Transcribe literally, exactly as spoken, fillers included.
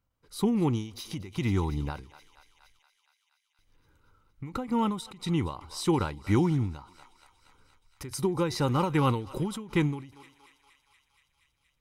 相互に行き来できるようになる。向かい側の敷地には将来病院が、鉄道会社ならではの好条件の立